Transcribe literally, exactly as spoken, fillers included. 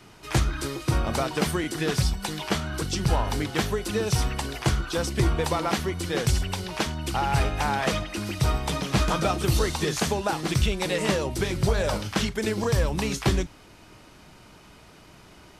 I'm about to freak this. What you want me to freak this? Just peep it while I freak this. Aye, aye. I'm about to freak this. Full out, the king of the hill, Big Will, keeping it real, Neast in the